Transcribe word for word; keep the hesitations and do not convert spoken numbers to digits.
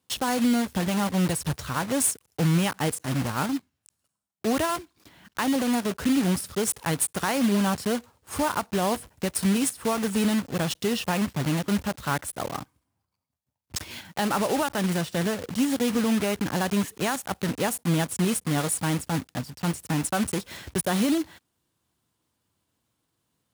stillschweigende Verlängerung des Vertrages um mehr als ein Jahr oder eine längere Kündigungsfrist als drei Monate vor Ablauf der zunächst vorgesehenen oder stillschweigend verlängerten Vertragsdauer. Ähm, aber Obacht an dieser Stelle, diese Regelungen gelten allerdings erst ab dem ersten März nächsten Jahres, also zweitausendzweiundzwanzig. Bis dahin